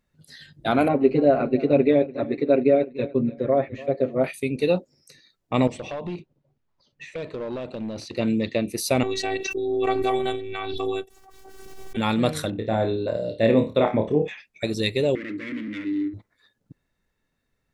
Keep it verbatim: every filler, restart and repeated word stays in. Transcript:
يعني انا قبل كده قبل كده رجعت قبل كده رجعت كنت رايح، مش فاكر رايح فين كده، انا وصحابي. مش فاكر والله، كان بس كان كان في الثانوي ساعتها، ورجعونا من على البوابه، من على المدخل بتاع ال- تقريبا كنت رايح مطروح حاجه زي كده، ورجعونا من على